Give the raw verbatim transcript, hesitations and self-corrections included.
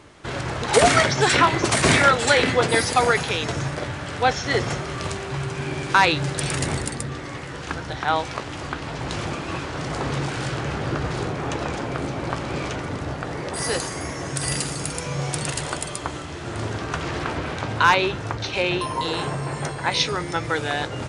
Who lives the house near a lake when there's hurricanes? What's this? I. What the hell? What's this? I K E. I should remember that.